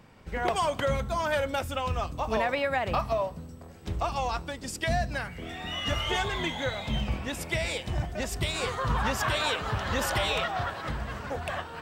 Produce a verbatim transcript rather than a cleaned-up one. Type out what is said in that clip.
Girl. Come on, girl. Go ahead and mess it on up. Uh-oh. Whenever you're ready. Uh-oh. Uh-oh, I think you're scared now. You're feeling me, girl. You're scared. You're scared. You're scared. You're scared.